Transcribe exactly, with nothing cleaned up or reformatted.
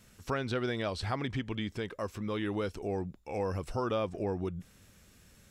friends, everything else, how many people do you think are familiar with or or have heard of or would